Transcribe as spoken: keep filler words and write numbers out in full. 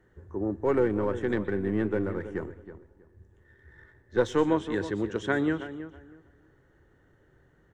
como un polo de innovación y emprendimiento en la región. Ya somos, y hace muchos años,